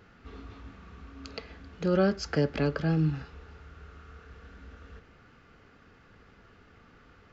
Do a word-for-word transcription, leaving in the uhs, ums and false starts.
дурацкая программа